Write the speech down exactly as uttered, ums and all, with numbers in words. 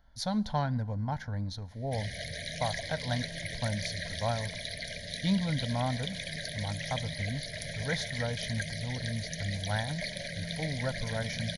For some time there were mutterings of war, but at length diplomacy prevailed. England demanded, among other things, the restoration of the buildings and the lands and full reparation